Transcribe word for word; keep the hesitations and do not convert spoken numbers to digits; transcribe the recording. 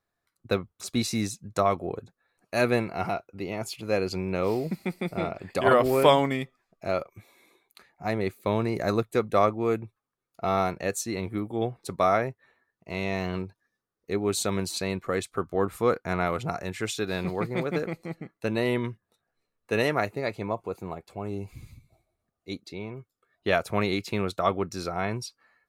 the species dogwood. Evan, uh, the answer to that is no. Uh, dogwood, You're a phony. Uh, I'm a phony. I looked up dogwood on Etsy and Google to buy, and it was some insane price per board foot, and I was not interested in working with it. The name, the name I think I came up with in like twenty eighteen. Yeah, twenty eighteen was Dogwood Designs.